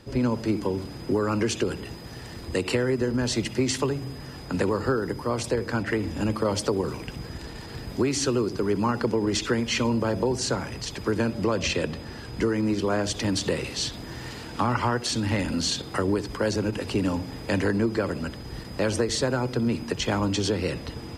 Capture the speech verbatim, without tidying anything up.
Filipino people were understood. They carried their message peacefully, and they were heard across their country and across the world. We salute the remarkable restraint shown by both sides to prevent bloodshed during these last tense days. Our hearts and hands are with President Aquino and her new government as they set out to meet the challenges ahead.